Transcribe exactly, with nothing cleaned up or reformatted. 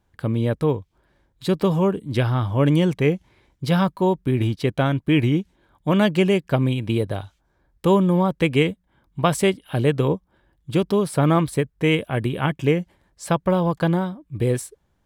ᱠᱟᱹᱢᱤᱭᱟᱛᱚ ᱡᱚᱛᱚᱦᱚᱲ ᱡᱟᱦᱟᱸ ᱦᱚᱲ ᱧᱮᱞᱛᱮ ᱡᱟᱦᱟᱸᱠᱚ ᱯᱤᱲᱦᱤ ᱪᱮᱛᱟᱱ ᱯᱤᱲᱦᱤ ᱚᱱᱟ ᱜᱮᱞᱮ ᱠᱟᱹᱢᱤ ᱤᱫᱤᱭᱮᱫᱟ ᱾ᱛᱚ ᱱᱚᱣᱟ ᱛᱮᱜᱮ ᱵᱟᱥᱮᱡ ᱟᱞᱮᱫᱚ ᱡᱚᱛᱚ ᱥᱟᱱᱟᱢ ᱥᱮᱫᱛᱮ ᱟᱹᱰᱤ ᱟᱸᱴᱞᱮ ᱥᱟᱯᱲᱟᱣ ᱟᱠᱟᱱᱟ ᱾ᱵᱮᱥ